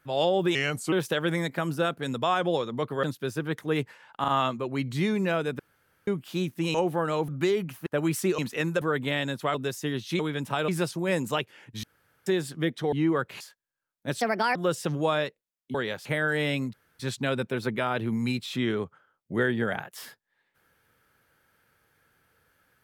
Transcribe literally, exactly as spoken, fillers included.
all the answers to everything that comes up in the Bible or the book of Revelation specifically, um, but we do know that the two key themes over and over, big thing that we see in the again. That's why this series we've entitled Jesus Wins. Like, Jesus is victorious. You are. And so regardless of what you're carrying, just know that there's a God who meets you where you're at.